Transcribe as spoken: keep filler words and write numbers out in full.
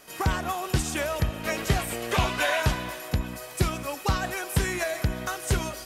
right on the shelf and just go there to the Y M C A. I'm sure